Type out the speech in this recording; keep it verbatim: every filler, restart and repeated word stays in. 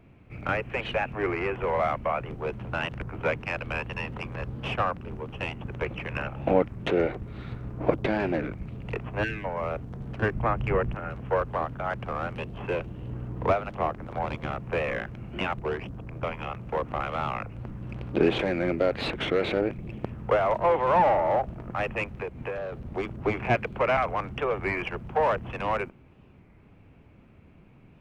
I think that really is all our body with tonight, because I can't imagine anything that sharply will change the picture now. What, uh, what time is it? It's now uh, three o'clock your time, four o'clock our time. It's uh, eleven o'clock in the morning out there. The operation's been going on four or five hours. Did they say anything about the success of it? Well, overall, I think that uh, we've, we've had to put out one or two of these reports in order to